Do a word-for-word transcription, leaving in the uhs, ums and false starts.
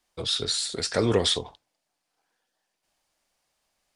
Es, es caluroso.